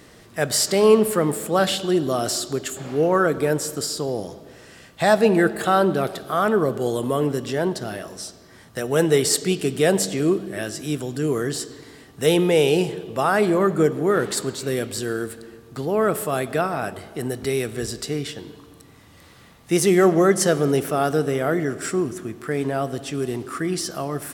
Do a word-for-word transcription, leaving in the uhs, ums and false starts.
Abstain from fleshly lusts which war against the soul, having your conduct honorable among the Gentiles, that when they speak against you as evildoers, they may, by your good works which they observe, glorify God in the day of visitation. These are your words, Heavenly Father. They are your truth. We pray now that you would increase our